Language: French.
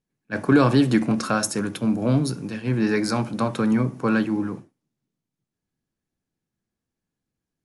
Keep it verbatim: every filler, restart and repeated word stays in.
La couleur vive du contraste et le ton bronze dérivent des exemples d'Antonio Pollaiuolo.